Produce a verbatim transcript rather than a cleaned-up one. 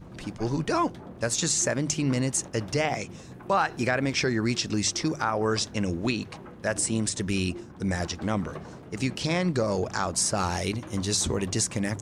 people who don't. That's just seventeen minutes a day. But you gotta make sure you reach at least two hours in a week. That seems to be the magic number. If you can go outside and just sort of disconnect